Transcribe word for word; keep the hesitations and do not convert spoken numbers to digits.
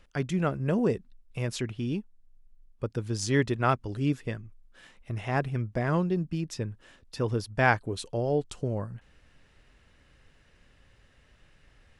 "I do not know it," answered he. But the vizier did not believe him, and had him bound and beaten till his back was all torn.